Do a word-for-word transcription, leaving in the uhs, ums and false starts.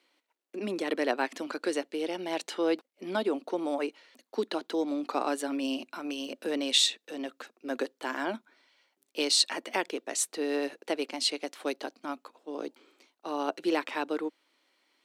Mindjárt belevágtunk a közepére, mert hogy nagyon komoly kutatómunka az, ami, ami ön és önök mögött áll, és hát elképesztő tevékenységet folytatnak, hogy a világháború